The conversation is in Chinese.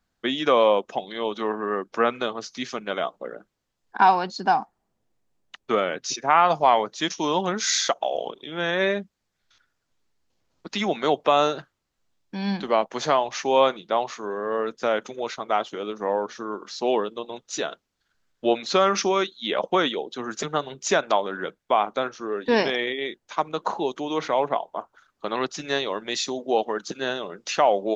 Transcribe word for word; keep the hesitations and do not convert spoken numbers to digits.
唯一的朋友就是 Brandon 和 Stephen 这两个人。啊，我知道。对，其他的话我接触的都很少，因为第一我没有班，对嗯吧？不像说你当时在中国上大学的时候是所有人都能见。我们虽然说也会有就是经常能见到的人吧，但是因对。为他们的课多多少少嘛，可能说今年有人没修过，或者今年有人跳过，